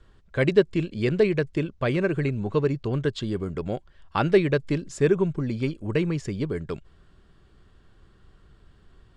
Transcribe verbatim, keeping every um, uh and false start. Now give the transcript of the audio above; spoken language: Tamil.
கடிதத்தில் எந்த இடத்தில் பயனர்களின் முகவரி தோன்றச் செய்ய வேண்டுமோ அந்த இடத்தில் செருகும் புள்ளியை உடைமை செய்ய வேண்டும்.